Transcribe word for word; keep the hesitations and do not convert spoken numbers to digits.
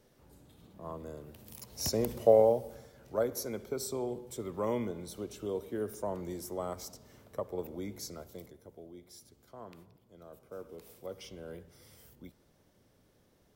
Amen. Saint Paul writes an epistle to the Romans, which we'll hear from these last couple of weeks, and I think a couple of weeks to come in our prayer book lectionary.